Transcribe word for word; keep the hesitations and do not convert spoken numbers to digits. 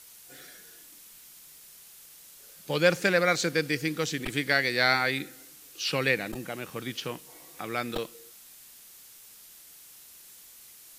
Poder celebrar setenta y cinco significa que ya hay solera, nunca mejor dicho, hablando